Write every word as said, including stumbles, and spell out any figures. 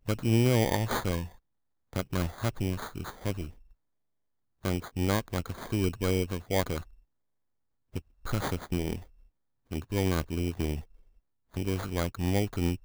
But know also that my happiness is heavy, and not like a fluid wave of water. It presses me, and will not leave me, and is like molten